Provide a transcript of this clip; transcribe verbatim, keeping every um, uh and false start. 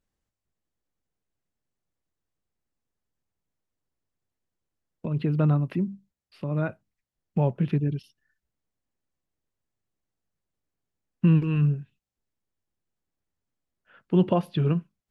Son kez ben anlatayım. Sonra muhabbet ederiz. Hmm, Bunu pas diyorum.